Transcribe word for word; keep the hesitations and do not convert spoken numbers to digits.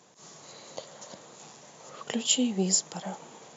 включи визбора